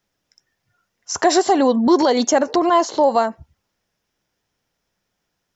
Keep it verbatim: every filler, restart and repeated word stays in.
скажи салют быдло литературное слово